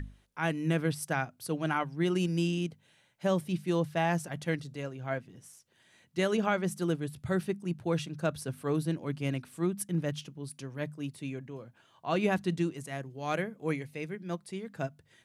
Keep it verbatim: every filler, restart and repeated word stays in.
I never stop. So when I really need healthy fuel fast, I turn to Daily Harvest. Daily Harvest delivers perfectly portioned cups of frozen organic fruits and vegetables directly to your door. All you have to do is add water or your favorite milk to your cup,